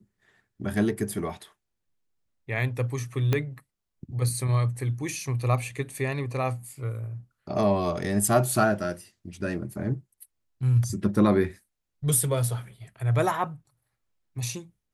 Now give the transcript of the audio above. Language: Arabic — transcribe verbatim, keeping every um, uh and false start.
بخلي الكتف لوحده. يعني انت بوش بول ليج، بس ما في البوش ما بتلعبش كتف، يعني بتلعب في. اه يعني ساعات وساعات عادي، مش دايما فاهم. مم. بس انت بتلعب ايه؟ بص بقى يا صاحبي، انا بلعب ماشي